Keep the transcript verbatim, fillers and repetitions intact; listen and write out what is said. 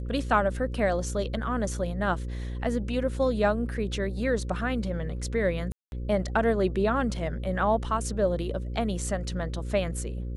but he thought of her carelessly and honestly enough, as a beautiful young creature years behind him in experience, and utterly beyond him in all possibility of any sentimental fancy.